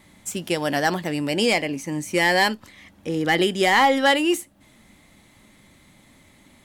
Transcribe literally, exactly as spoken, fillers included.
Así que bueno, damos la bienvenida a la licenciada eh, Valeria Álvarez.